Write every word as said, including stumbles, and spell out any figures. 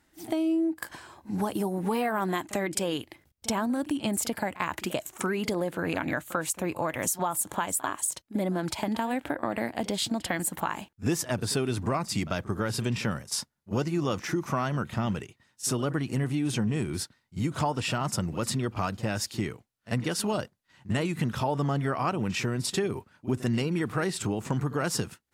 Think what you'll wear on that third date. Download the Instacart app to get free delivery on your first three orders while supplies last. Minimum ten dollars per order. Additional terms apply. This episode is brought to you by Progressive Insurance. Whether you love true crime or comedy, celebrity interviews or news, you call the shots on what's in your podcast queue. And guess what? Now you can call them on your auto insurance too with the Name Your Price tool from Progressive.